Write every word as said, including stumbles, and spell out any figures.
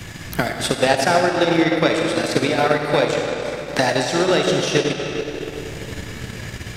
All right, so that's our linear equation. So that's going to be our equation. That is the relationship